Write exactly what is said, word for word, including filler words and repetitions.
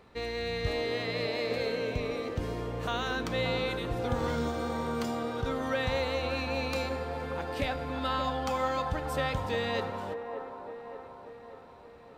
I made it through the rain. I kept my world protected.